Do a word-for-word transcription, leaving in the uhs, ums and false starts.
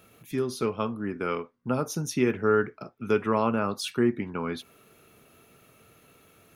Feels so hungry, though, not since he had heard the drawn-out scraping noise.